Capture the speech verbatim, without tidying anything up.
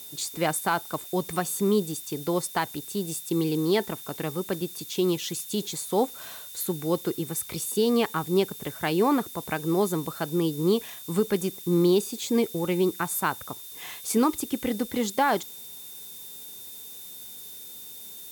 в количестве осадков от восьмидесяти до ста пятидесяти миллиметров, которая выпадет в течение шести часов в субботу и воскресенье, а в некоторых районах, по прогнозам, в выходные дни выпадет месячный уровень осадков. Синоптики предупреждают,